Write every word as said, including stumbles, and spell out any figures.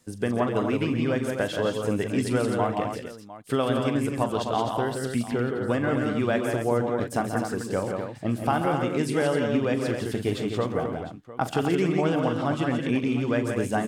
has been one of the leading U X specialists in the Israeli market. Florentin is a published author, speaker, winner of the U X Award at San Francisco, and founder of the Israeli U X Certification Program. After leading more than one hundred eighty U X design